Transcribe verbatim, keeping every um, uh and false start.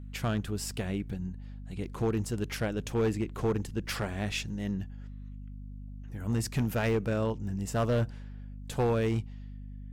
trying to escape, and they get caught into the tra- the toys get caught into the trash, and then they're on this conveyor belt, and then this other toy